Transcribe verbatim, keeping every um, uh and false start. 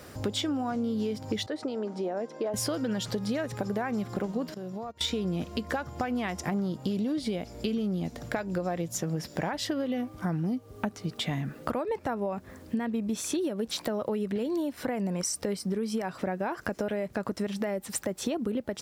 почему они есть и что с ними делать. И особенно, что делать, когда они в кругу твоего общения. И как понять, они иллюзия или нет. Как говорится, вы спрашивали, а мы отвечаем. Кроме того, на би би си я вычитала о явлении френемис, то есть друзьях-врагах, которые, как утверждается в статье, были почти